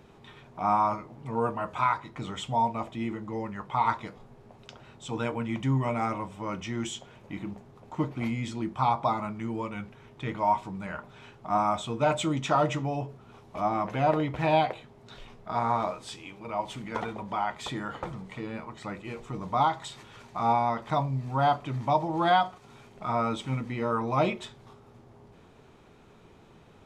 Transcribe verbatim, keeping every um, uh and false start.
uh, or in my pocket, because they're small enough to even go in your pocket, so that when you do run out of uh, juice, you can quickly, easily pop on a new one and take off from there. Uh, so that's a rechargeable uh, battery pack. Uh, let's see what else we got in the box here. Okay, it looks like it for the box. Uh, come wrapped in bubble wrap uh, is going to be our light.